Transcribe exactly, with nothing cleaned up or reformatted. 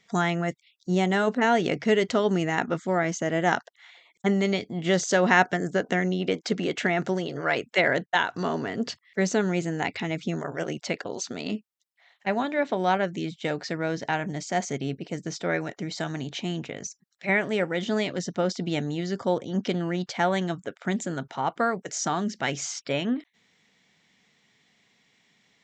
replying with, "You know, pal, you could have told me that before I set it up." And then it just so happens that there needed to be a trampoline right there at that moment. For some reason, that kind of humor really tickles me. I wonder if a lot of these jokes arose out of necessity because the story went through so many changes. Apparently, originally it was supposed to be a musical Incan retelling of The Prince and the Pauper with songs by Sting.